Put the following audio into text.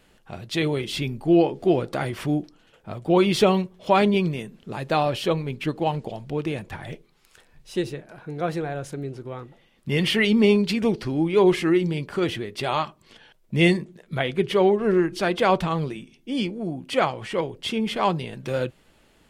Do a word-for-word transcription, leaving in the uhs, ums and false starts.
啊，这位姓郭郭大夫，啊，郭医生，欢迎您来到生命之光广播电台。谢谢，很高兴来到生命之光。您是一名基督徒，又是一名科学家。您每个周日在教堂里义务教授青少年的